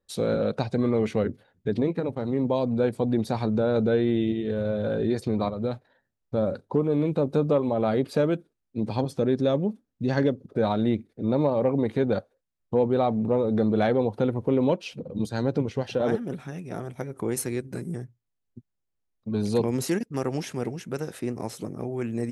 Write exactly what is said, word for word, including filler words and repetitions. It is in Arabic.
س- تحت منه بشويه. الاتنين كانوا فاهمين بعض، ده يفضي مساحه لده، ده ي- آه، يسند على ده. فكون ان انت بتفضل مع لعيب ثابت، انت حافظ طريقه لعبه، دي حاجه بتعليك. انما رغم كده هو بيلعب ر- جنب لعيبه مختلفه كل ماتش، مساهماته مش وحشه ابدا. وعامل حاجة عامل حاجة كويسة جدا يعني. هو بالظبط. مسيرة مرموش مرموش بدأ فين أصلا؟ أول نادي